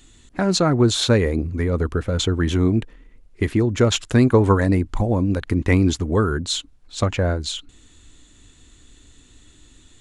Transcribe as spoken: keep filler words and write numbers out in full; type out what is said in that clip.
"As I was saying," the other professor resumed, "if you'll just think over any poem that contains the words, such as..."